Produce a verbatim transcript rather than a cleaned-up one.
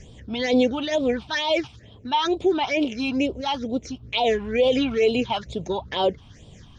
mina ngiku level five mangiphuma endlini uyazi ukuthi I really really have to go out